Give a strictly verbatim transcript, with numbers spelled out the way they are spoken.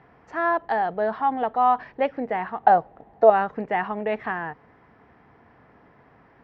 ทราบเอ่อเบอร์ห้องแล้วก็เลขกุญแจห้องเอ่อตัวกุญแจห้องด้วยค่ะ